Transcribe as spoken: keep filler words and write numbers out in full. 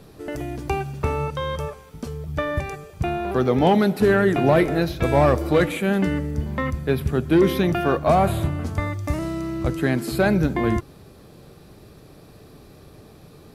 For the momentary lightness of our affliction is producing for us a transcendently